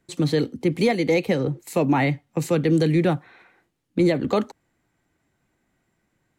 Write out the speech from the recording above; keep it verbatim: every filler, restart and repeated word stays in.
mig selv. Det bliver lidt akavet for mig og for dem, der lytter. Men jeg vil godt